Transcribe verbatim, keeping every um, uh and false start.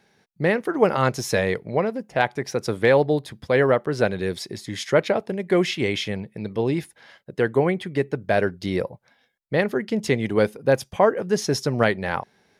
Manfred went on to say, one of the tactics that's available to player representatives is to stretch out the negotiation in the belief that they're going to get the better deal. Manfred continued with, that's part of the system right now.